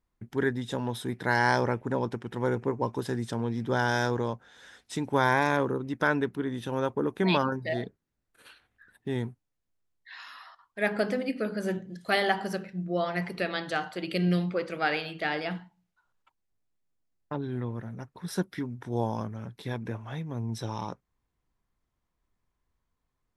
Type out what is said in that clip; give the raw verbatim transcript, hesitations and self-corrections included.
Eppure diciamo sui tre euro, alcune volte puoi trovare pure qualcosa diciamo di due euro, cinque euro, dipende pure diciamo da quello che mangi. Veramente? Sì. Raccontami di qualcosa, qual è la cosa più buona che tu hai mangiato lì che non puoi trovare in Italia? Allora, la cosa più buona che abbia mai mangiato.